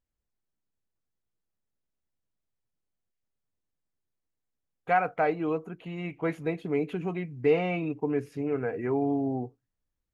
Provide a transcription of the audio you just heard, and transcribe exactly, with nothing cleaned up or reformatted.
Cara, tá aí outro que, coincidentemente, eu joguei bem no comecinho, né? Eu